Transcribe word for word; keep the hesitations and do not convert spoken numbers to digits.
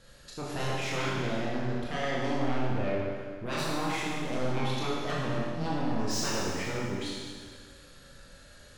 So far short man in the tall moonlight day, resolution almost still evident even in the set of shoulders.